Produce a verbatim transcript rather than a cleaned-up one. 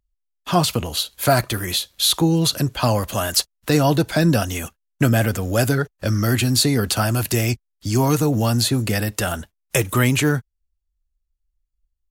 Hospitals, factories, schools, and power plants, they all depend on you. No matter the weather, emergency, or time of day, you're the ones who get it done. At Grainger,